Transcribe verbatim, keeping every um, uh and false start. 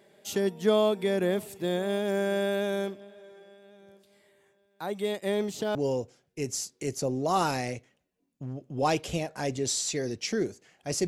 جا گرفته اگه امشب well it's it's a lie, why can't I just share the truth? I said